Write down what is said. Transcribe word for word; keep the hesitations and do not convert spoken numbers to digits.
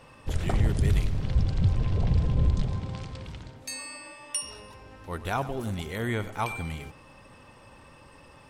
to do your bidding, or dabble in the area of alchemy,